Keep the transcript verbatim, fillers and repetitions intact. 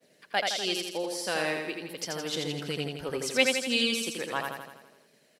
But she has also written for television, including Police Rescue, Secret Life